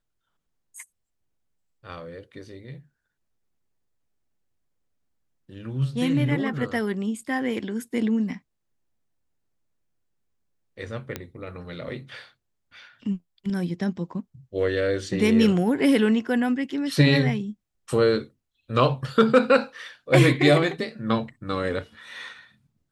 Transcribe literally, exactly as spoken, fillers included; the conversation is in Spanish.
A ver, ¿qué sigue? Luz de ¿Quién era la luna. protagonista de Luz de Luna? Esa película no me la vi. Mm, No, yo tampoco. Voy a Demi decir, Moore es el único nombre que me suena de sí, ahí. fue, no. Efectivamente, no, no era.